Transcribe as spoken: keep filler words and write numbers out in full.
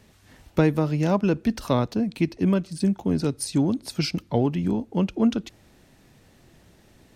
Bei variabler Bitrate geht immer die Synchronisation zwischen Audio und Untertiteln.